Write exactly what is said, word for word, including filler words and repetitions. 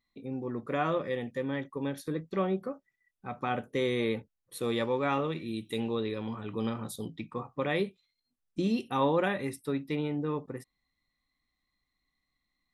involucrado en el tema del comercio electrónico. Aparte, soy abogado y tengo, digamos, algunos asunticos por ahí. Y ahora estoy teniendo